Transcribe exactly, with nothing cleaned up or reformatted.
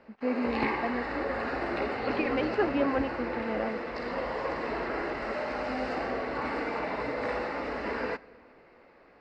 Porque México es bien bonito en general.